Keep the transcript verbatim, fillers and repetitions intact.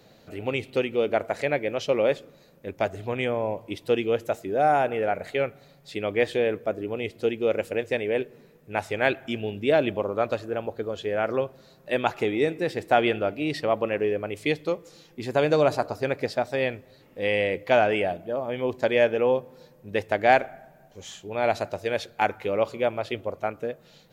patrimonio histórico de Cartagena, que no solo es el patrimonio histórico de esta ciudad ni de la región, sino que es el patrimonio histórico de referencia a nivel nacional y mundial, y por lo tanto así tenemos que considerarlo, es más que evidente, se está viendo aquí, se va a poner hoy de manifiesto y se está viendo con las actuaciones que se hacen eh, cada día. Yo, a mí me gustaría, desde luego, destacar pues, una de las actuaciones arqueológicas más importantes